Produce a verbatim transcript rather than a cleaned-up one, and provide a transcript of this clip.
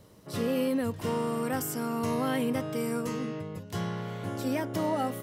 Que meu coração ainda é teu, que a tua